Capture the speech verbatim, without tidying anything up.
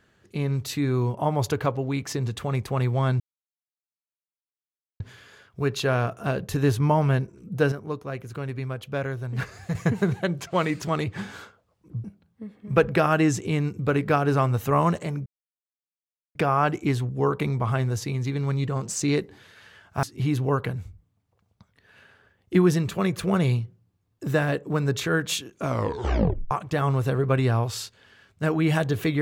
into almost a couple weeks into twenty twenty-one, which uh, uh, to this moment doesn't look like it's going to be much better than than twenty twenty. Mm-hmm. But God is in. But God is on the throne, and God is working behind the scenes, even when you don't see it. Uh, he's working. It was in twenty twenty that when the church uh, locked down with everybody else, that we had to figure